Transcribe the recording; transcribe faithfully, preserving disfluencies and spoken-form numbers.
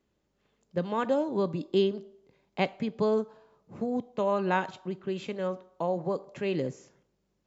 The model will be aimed at people who tow large recreational or work trailers